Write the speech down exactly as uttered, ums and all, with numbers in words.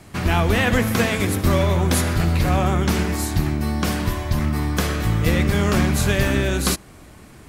Now everything is pros and cons. Ignorance is